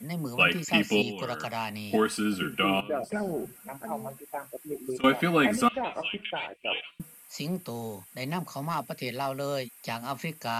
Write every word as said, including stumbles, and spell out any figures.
ในมือวัน like ที่ people กรกฎานี้ horses or dogs. So I feel like สิงโตได้นำเข้ามาประเทศลาวเลยจากแอฟริกา